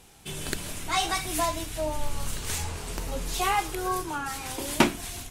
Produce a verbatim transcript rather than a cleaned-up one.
May iba't iba dito mechado, may